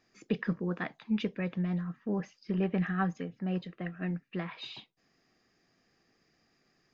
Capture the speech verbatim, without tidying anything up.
despicable that gingerbread men are forced to live in houses made of their own flesh.